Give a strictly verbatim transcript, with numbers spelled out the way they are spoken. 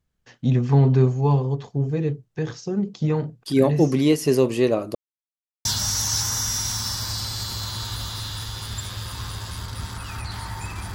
Ils vont devoir retrouver les personnes qui ont qui ont laissé. oublié ces objets-là. Donc,